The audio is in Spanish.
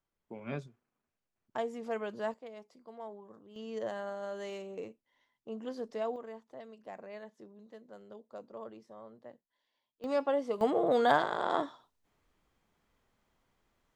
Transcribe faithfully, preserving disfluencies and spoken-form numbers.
con eso. Ay, sí, Fer, pero tú sabes que yo estoy como aburrida de... Incluso estoy aburrida hasta de mi carrera, estoy intentando buscar otros horizontes. Y me pareció como una...